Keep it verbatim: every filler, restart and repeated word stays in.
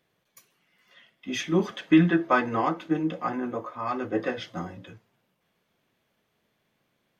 Die Schlucht bildet bei Nordwind eine lokale Wetterschneide.